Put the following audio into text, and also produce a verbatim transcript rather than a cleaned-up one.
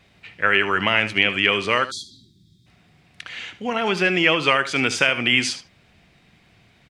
Area reminds me of the Ozarks. When I was in the Ozarks in the seventies,